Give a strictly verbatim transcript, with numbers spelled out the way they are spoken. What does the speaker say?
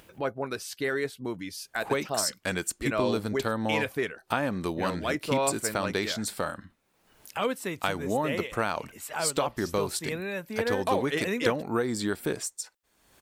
like one of the scariest movies at Quakes, the time. And its people you know, live in turmoil. In a theater. I am the one you know, who keeps its foundations like, yeah. firm. I would say to I this warned day, the proud. Stop your boasting. I told the oh, wicked, it, it, don't raise your fists.